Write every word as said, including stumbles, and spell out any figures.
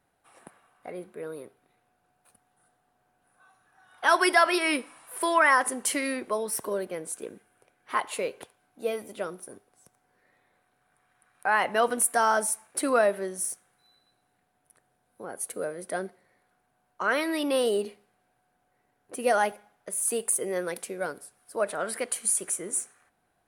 That is brilliant. L B W, four outs and two balls scored against him. Hat trick. Yes, the Johnsons. Alright, Melbourne Stars, two overs. Well, that's two overs done. I only need to get like a six and then like two runs. So watch, I'll just get two sixes.